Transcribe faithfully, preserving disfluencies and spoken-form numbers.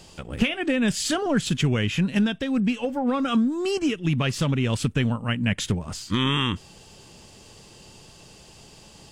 Canada in a similar situation in that they would be overrun immediately by somebody else if they weren't right next to us. Mm.